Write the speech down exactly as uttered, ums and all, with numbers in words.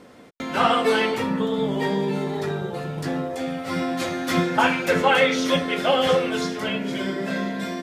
And if I should become a stranger